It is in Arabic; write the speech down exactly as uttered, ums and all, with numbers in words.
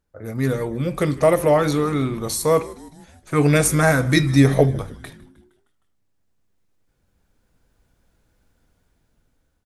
جميلة أوي. وممكن تعرف لو عايز يقول الجسار، في أغنية اسمها بدي حبك.